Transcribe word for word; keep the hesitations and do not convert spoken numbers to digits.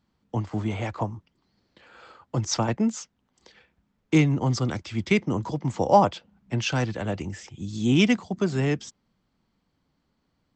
und wo wir herkommen. Und zweitens, in unseren Aktivitäten und Gruppen vor Ort entscheidet allerdings jede Gruppe selbst